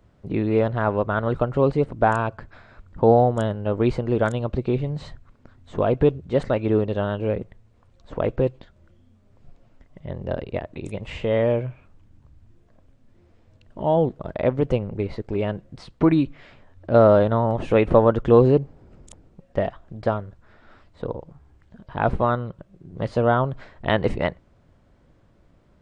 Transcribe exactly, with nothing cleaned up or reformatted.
You even have uh, manual controls here for back, home, and uh, recently running applications. Swipe it just like you do in it on Android. Swipe it, and uh, yeah, you can share all uh, everything basically, and it's pretty uh, you know straightforward to close it. There, done. So have fun, mess around, and if and